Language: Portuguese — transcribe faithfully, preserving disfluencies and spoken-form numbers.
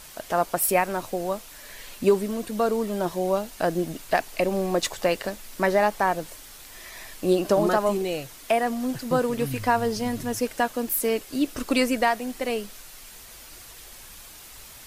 estava a passear na rua e ouvi muito barulho na rua. Era uma discoteca, mas era à tarde. E então eu tava, era muito barulho, eu ficava, gente, mas o que é que está a acontecer? E por curiosidade entrei.